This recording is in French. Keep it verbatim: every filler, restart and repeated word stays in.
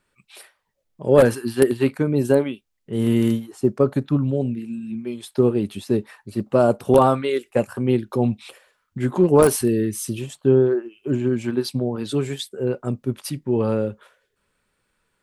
Ouais, j'ai j'ai que mes amis. Et c'est pas que tout le monde il met une story, tu sais. J'ai pas trois mille, quatre mille comme. Du coup, ouais, c'est c'est juste. euh, je, je laisse mon réseau juste euh, un peu petit pour, euh,